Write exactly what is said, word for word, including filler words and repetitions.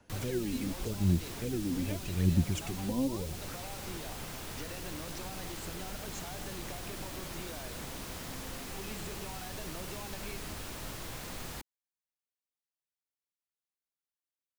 very important interview we have today because tomorrow